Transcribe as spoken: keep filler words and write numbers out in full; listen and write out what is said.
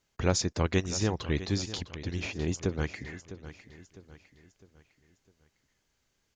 Place est organisée entre les deux équipes demi-finalistes vaincues.